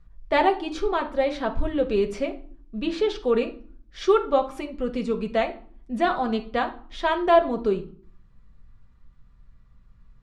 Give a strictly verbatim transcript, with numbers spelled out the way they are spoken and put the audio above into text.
তারা কিছু মাত্রায় সাফল্য পেয়েছে, বিশেষ করে শুট বক্সিং প্রতিযোগিতায়, যা অনেকটা সান্দার মতোই।